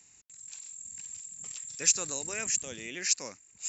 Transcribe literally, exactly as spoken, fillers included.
Ты что, долбоеб что ли или что?